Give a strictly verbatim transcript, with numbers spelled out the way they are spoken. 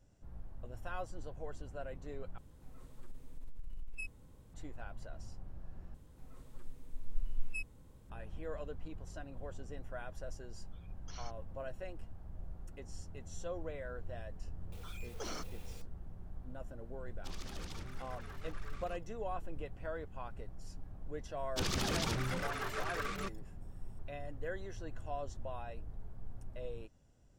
Of the thousands of horses that I do, tooth abscess. I hear other people sending horses in for abscesses, uh, but I think it's it's so rare that it's, it's nothing to worry about. Um, and, but I do often get periopockets, which are along the side of the tooth, and they're usually caused by a